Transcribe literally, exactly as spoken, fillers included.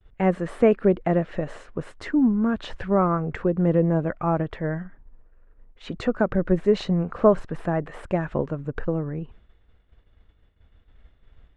as the sacred edifice was too much thronged to admit another auditor. She took up her position close beside the scaffold of the pillory.